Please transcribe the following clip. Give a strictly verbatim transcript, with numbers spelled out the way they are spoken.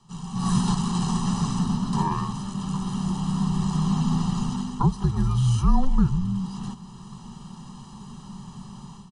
First thing is zoom in.